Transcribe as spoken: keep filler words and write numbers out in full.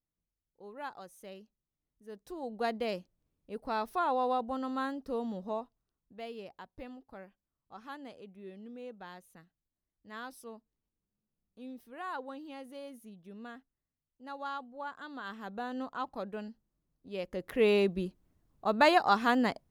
Owura Osei dze too gua dɛ ekuafo a wɔwɔ Bonomantong mu hɔ bɛyɛ apem kor, ɔha na aduonum ebiasa. Naaso, mfir a wohia dze edzi dwuma na wɔaboa ama ahaban no akɔ do no yɛ kakraa bi. Ɔbɛyɛ ɔha na